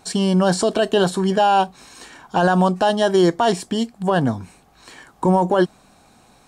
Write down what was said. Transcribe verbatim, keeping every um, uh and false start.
si no es otra que la subida a la montaña de Pikes Peak. Bueno, como cual